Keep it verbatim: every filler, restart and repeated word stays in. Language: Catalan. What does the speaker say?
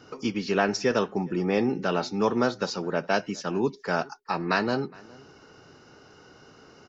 i vigilància del compliment de les normes de seguretat i salut que emanen